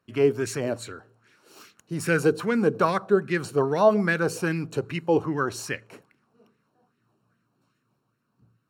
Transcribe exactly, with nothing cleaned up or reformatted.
He gave this answer. He says, it's when the doctor gives the wrong medicine to people who are sick.